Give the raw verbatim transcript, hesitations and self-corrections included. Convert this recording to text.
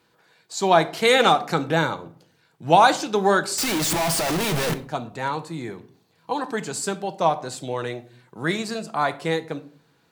So I cannot come down. Why should the work cease whilst I leave it and come down to you? I want to preach a simple thought this morning. Reasons I can't come.